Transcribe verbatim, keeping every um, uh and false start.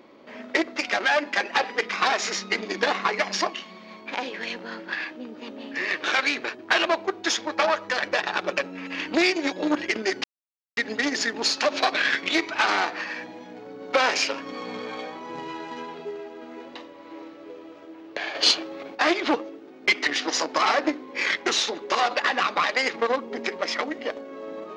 انت كمان كان قلبك حاسس ان ده هيحصل؟ ايوه يا بابا من زمان. غريبه، انا ما كنتش متوقع ده ابدا. مين يقول ان تلميذي مصطفى يبقى باشا؟ باشا؟ ايوه، انت مش مصدقاني؟ السلطان انعم عليه برتبه البشويه.